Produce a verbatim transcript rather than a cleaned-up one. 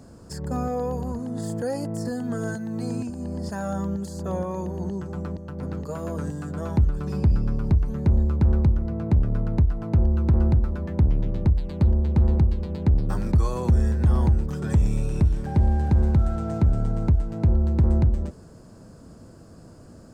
Go straight to my knees. I'm so I'm going on clean. I'm going on clean.